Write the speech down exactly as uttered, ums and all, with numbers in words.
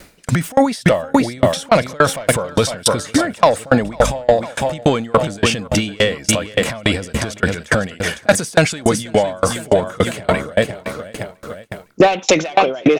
Before we start, we just want to clarify for our listeners, because here in California, we call people in your position D As, like the county has a district attorney. That's essentially what you are for Cook County, right? That's exactly right.